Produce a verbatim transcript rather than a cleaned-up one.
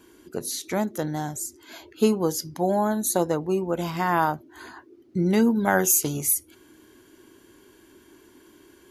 could strengthen us. He was born so that we would have new mercies